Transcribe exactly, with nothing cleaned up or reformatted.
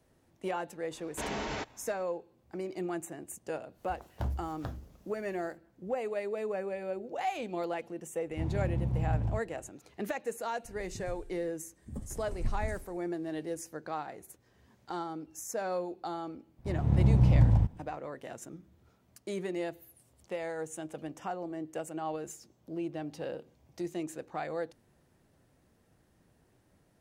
the odds ratio is ten. So, I mean, in one sense, duh. But um, women are way, way, way, way, way, way, way more likely to say they enjoyed it if they have an orgasm. In fact, this odds ratio is slightly higher for women than it is for guys. Um, so, um, you know, they do care about orgasm, even if their sense of entitlement doesn't always lead them to do things that prioritize.